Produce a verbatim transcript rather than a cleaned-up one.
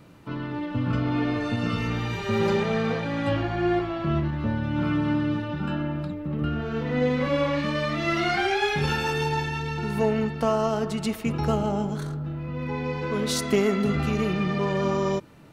Vontade de ficar, mas tendo que ir embora.